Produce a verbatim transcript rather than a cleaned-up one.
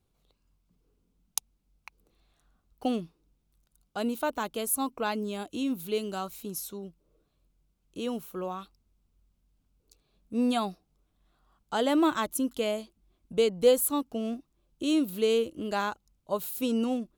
Kɔ̃ ɔnifata kɛ́ sɔ́ klua niɛ ivleŋga finsu iwuflua. Nyɔ ɔlɛmɔ atiŋkɛ bede sɔ́kɔ̃ ivleŋga ɔfinu